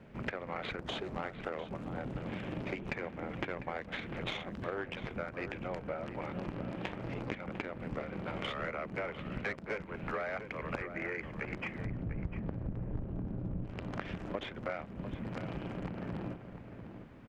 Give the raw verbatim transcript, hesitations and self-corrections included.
Tell him I said, see Mike Feldman, and he can tell me, tell Mike it's something urgent that I need to know about. Well, he can come and tell me about it now. All right, I've got a Dick Goodwin draft on an A B A speech. What's it about? What's it about?